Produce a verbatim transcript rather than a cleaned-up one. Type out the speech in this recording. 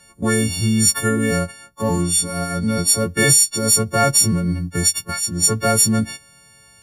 When his career goes, and it's a best as a batsman, best as a batsman.